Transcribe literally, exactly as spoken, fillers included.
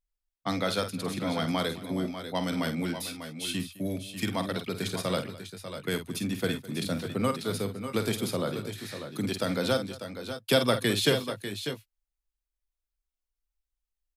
angajat într-o firmă mai mare, cu oameni mai mulți și cu firma care îți plătește salariul. Că e puțin diferit. Când ești antreprenor, trebuie să plătești tu salariul. Când ești angajat, chiar dacă ești șef,